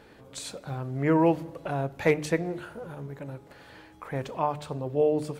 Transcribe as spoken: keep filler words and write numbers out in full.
Um, mural uh, painting. Um, we're going to create art on the walls of